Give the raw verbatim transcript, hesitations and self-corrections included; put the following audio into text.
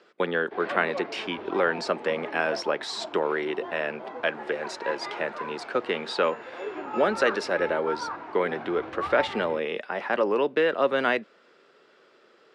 when you're we're trying to te- learn something as like storied and advanced as Cantonese cooking. So once I decided I was going to do it professionally, I had a little bit of an idea